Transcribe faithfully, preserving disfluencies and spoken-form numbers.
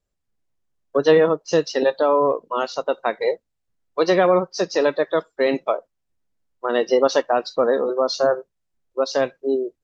ওই জায়গায় হচ্ছে ছেলেটাও মার সাথে থাকে। ওই জায়গায় আবার হচ্ছে ছেলেটা একটা ফ্রেন্ড হয়, মানে যে বাসায় কাজ করে ওই বাসার বাসায় আর কি